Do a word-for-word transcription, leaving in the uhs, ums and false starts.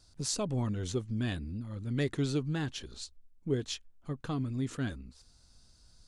The suborners of men are the makers of matches, which are commonly friends.